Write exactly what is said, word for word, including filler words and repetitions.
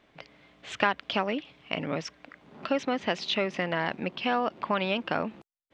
Scott Kelly, and Roscosmos has chosen uh, Mikhail Kornienko.